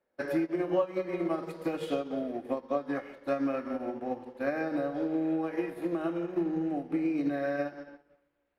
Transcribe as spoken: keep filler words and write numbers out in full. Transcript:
بغير ما اكتسبوا فقد احتملوا بهتانا وإثما مبينا